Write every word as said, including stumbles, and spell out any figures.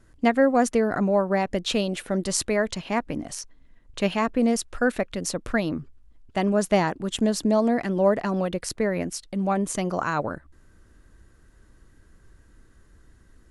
Never was there a more rapid change from despair to happiness, to happiness perfect and supreme, than was that which Miss Milner and Lord Elmwood experienced in one single hour.